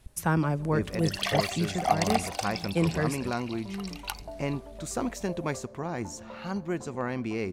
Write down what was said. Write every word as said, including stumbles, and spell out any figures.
This time I've worked with a featured artist in her language, and to some extent, to my surprise, hundreds of our M B As